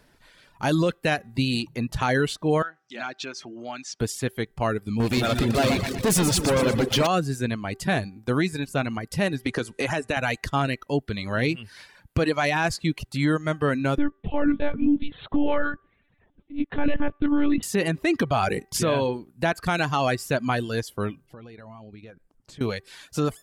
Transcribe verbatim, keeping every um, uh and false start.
I looked at the entire score, yeah. not just one specific part of the movie. Like, this is a spoiler, but Jaws isn't in my ten. The reason it's not in my ten is because it has that iconic opening, right? Mm-hmm. But if I ask you, do you remember another part of that movie score? You kind of have to really sit and think about it. So yeah. that's kind of how I set my list for, for later on when we get to it. So the